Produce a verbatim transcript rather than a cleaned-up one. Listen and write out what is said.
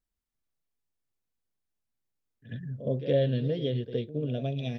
Ok này, nếu vậy thì tiệc của mình là ban ngày.